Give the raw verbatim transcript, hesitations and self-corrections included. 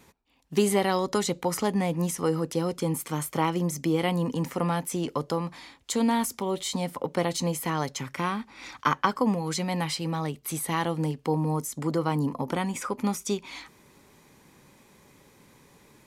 Vyzeralo to, že posledné dni svojho tehotenstva strávim zbieraním informácií o tom, čo nás spoločne v operačnej sále čaká a ako môžeme našej malej cisárovnej pomôcť s budovaním obrany schopnosti